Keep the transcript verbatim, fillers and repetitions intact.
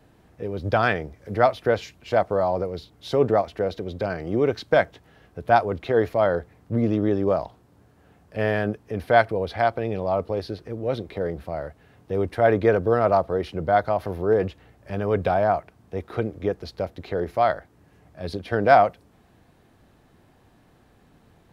It was dying. A drought-stressed chaparral that was so drought-stressed it was dying. You would expect that that would carry fire really, really well. And in fact, what was happening in a lot of places, it wasn't carrying fire. They would try to get a burnout operation to back off of a ridge, and it would die out. They couldn't get the stuff to carry fire. As it turned out,